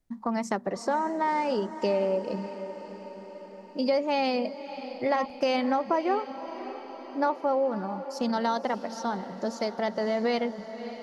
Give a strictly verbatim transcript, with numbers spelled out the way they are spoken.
con esa persona y que... Y yo dije, la que no falló no fue uno, sino la otra persona. Entonces traté de ver